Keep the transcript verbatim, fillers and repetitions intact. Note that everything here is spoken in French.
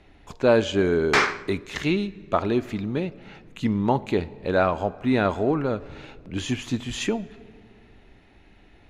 reportage euh, écrit, parlé, filmé, qui me manquait. Elle a rempli un rôle de substitution.